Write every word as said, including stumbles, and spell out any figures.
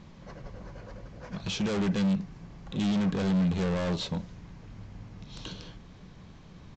I should have written a unit element here also.